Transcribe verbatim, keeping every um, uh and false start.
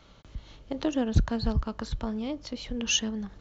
я тоже рассказал как исполняется все душевно